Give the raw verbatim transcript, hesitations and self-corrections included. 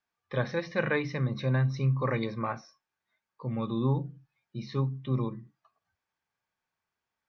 Tras este rey se mencionan cinco reyes más, como Dudu y Suk-Turul.